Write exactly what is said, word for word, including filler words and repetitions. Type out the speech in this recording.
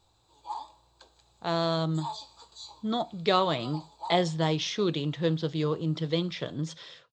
um, not going as they should in terms of your interventions,